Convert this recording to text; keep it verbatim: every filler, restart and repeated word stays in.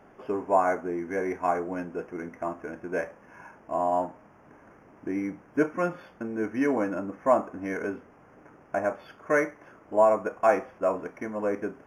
survive the very high winds that we're encountering today. Um, the difference in the viewing on the front in here is I have scraped a lot of the ice that was accumulated